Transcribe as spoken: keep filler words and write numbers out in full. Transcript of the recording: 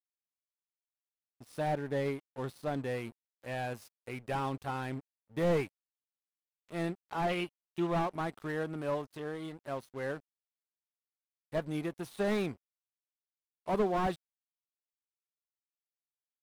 Saturday or Sunday as a downtime day. And I, throughout my career in the military and elsewhere, have needed the same. Otherwise,